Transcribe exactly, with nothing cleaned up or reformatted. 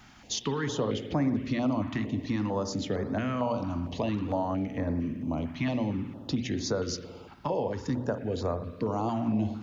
story. So I was playing the piano. I'm taking piano lessons right now, and I'm playing along, and my piano teacher says, "Oh, I think that was a brown